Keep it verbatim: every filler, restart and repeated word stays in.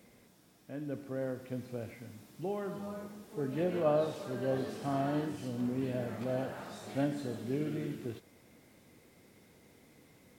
And the prayer of confession. Lord, forgive us for those times when we have let sense of duty to